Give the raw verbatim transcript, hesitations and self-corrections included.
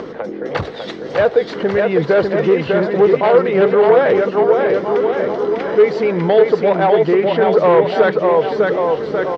country, country. Ethics Committee investigation was already underway, underway, facing multiple allegations of sex, of sex, of sex.